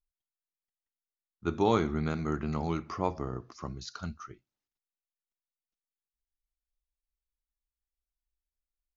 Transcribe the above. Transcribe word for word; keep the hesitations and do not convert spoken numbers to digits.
The boy remembered an old proverb from his country.